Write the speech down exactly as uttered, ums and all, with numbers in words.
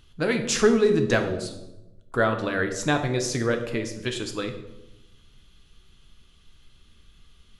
Very truly the devil's, growled Larry, snapping his cigarette case viciously.